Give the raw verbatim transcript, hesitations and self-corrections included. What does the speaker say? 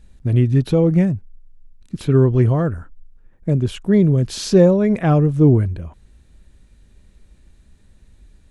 Then he did so again, considerably harder, and the screen went sailing out of the window.